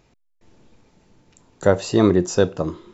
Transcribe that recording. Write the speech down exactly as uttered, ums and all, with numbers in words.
ко всем рецептам